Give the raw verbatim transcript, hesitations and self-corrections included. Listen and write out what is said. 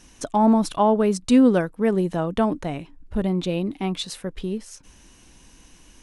Almost always do lurk really though, don't they? Put in Jane, anxious for peace.